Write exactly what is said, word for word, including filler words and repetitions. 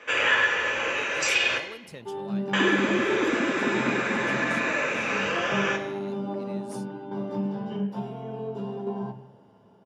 It's all intentional. I, I, uh, it is.